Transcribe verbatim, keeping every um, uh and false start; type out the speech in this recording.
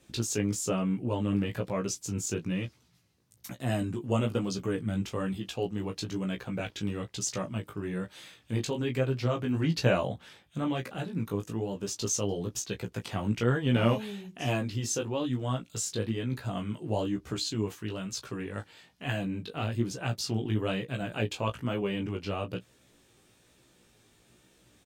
to sing some well-known makeup artists in Sydney. And one of them was a great mentor, and he told me what to do when I come back to New York to start my career. And he told me to get a job in retail. And I'm like, I didn't go through all this to sell a lipstick at the counter, you know? Right. And he said, well, you want a steady income while you pursue a freelance career. And uh, he was absolutely right. And I, I talked my way into a job at